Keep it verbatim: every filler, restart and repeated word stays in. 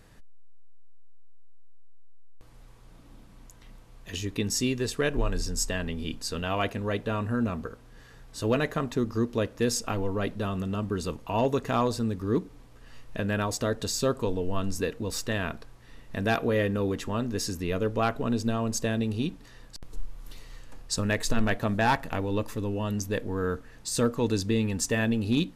As you can see, this red one is in standing heat, so now I can write down her number. So when I come to a group like this, I will write down the numbers of all the cows in the group, and then I'll start to circle the ones that will stand. And that way I know which one. This is the other black one is now in standing heat. So next time I come back, I will look for the ones that were circled as being in standing heat,